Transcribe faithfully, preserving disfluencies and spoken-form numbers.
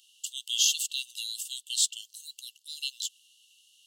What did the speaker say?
will be shifting their focus to corporate earnings.